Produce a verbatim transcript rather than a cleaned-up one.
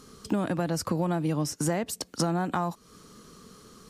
Nicht nur über das Coronavirus selbst, sondern auch